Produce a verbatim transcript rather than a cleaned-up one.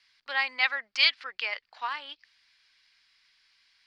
But I never did forget quite.